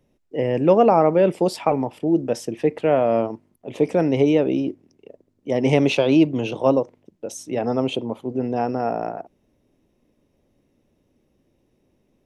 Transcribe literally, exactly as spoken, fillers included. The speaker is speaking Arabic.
آه، اللغة العربية الفصحى المفروض، بس الفكرة الفكرة ان هي ايه، يعني هي مش عيب مش غلط، بس يعني انا مش المفروض ان انا